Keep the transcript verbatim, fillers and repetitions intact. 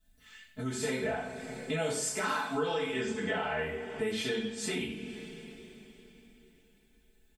who say that. You know, Scott really is the guy they should see.